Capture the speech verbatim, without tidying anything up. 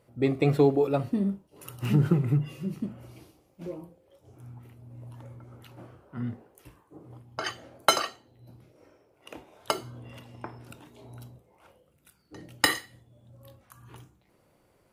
Binting subo lang. mm.